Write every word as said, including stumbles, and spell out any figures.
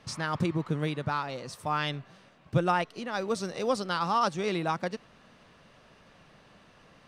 Now people can read about it, it's fine. But like, you know, it wasn't it wasn't that hard really. Like I just